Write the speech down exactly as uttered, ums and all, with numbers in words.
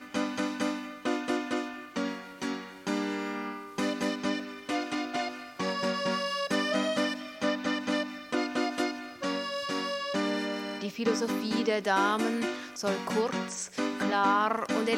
Die Philosophie der Damen soll kurz, klar und